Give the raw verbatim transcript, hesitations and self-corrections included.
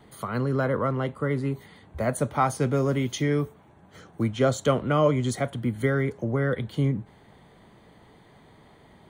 finally let it run like crazy. That's a possibility too. We just don't know. You just have to be very aware and keen.